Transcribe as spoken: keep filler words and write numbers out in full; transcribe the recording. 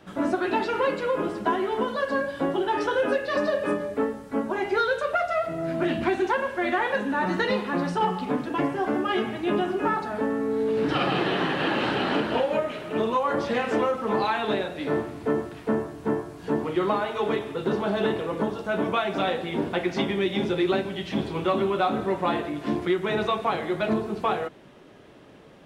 There's a good shall write you a most valuable letter, full of excellent suggestions. When I feel a little better, but at present I'm afraid I'm as mad as any hatter, so I'll keep him to myself, and my opinion doesn't matter. Or the Lord Chancellor from Iolanthe. When you're lying awake with a dismal headache and reposes tabooed by anxiety, I conceive you may use any language you choose to indulge in without impropriety. For your brain is on fire, your mental conspire.